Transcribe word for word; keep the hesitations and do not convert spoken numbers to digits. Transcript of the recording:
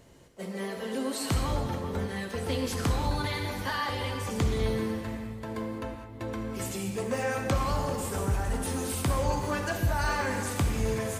But never lose hope when everything's cold and the fighting's near. It's deep in their bones, no hiding to smoke when the fire is fierce.